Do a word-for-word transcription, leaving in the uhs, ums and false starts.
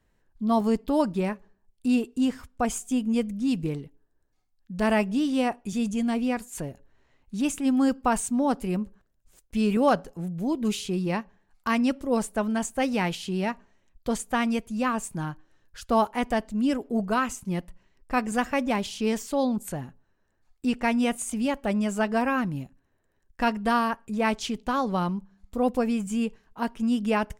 но в итоге и их постигнет гибель. Дорогие единоверцы, если мы посмотрим вперед в будущее, а не просто в настоящее, то станет ясно, что этот мир угаснет, как заходящее солнце, и конец света не за горами. Когда я читал вам проповеди о книге Откровения,